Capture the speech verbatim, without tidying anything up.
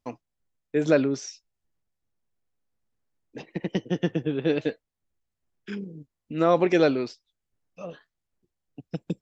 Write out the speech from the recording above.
Es la luz. No, porque la luz.